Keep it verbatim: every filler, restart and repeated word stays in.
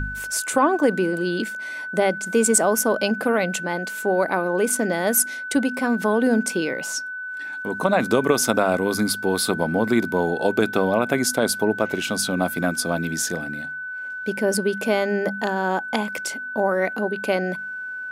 strongly believe that this is also encouragement for our listeners to become volunteers. Konať dobro sa dá rôznym spôsobom, modlitbou, obetou, ale takisto aj spolupatričnosťou na financovaní vysielania. Because we can uh, act or we can